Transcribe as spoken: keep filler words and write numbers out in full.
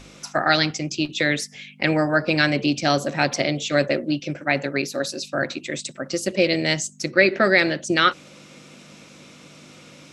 for Arlington teachers, and we're working on the details of how to ensure that we can provide the resources for our teachers to participate in this. It's a great program that's not